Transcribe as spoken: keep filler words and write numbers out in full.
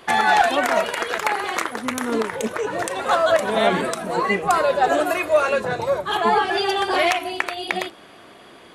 ముందరి పోవాలో చాలు